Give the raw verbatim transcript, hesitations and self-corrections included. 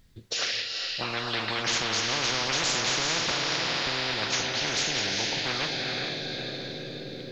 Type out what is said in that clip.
On aime les bonnes choses. Non, j'ai enregistré une fois, la Turquie aussi, j'ai beaucoup aimé.